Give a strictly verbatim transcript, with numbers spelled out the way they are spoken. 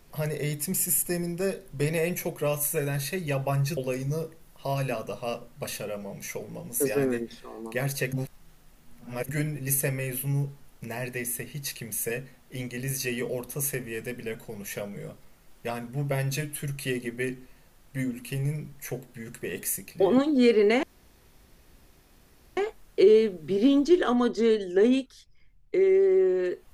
Hani eğitim sisteminde beni en çok rahatsız eden şey yabancı olayını hala daha başaramamış olmamız. Yani Çözememiş olmamız. gerçekten gün lise mezunu neredeyse hiç kimse İngilizceyi orta seviyede bile konuşamıyor. Yani bu bence Türkiye gibi bir ülkenin çok büyük bir eksikliği. Onun yerine e, birincil amacı laik, e,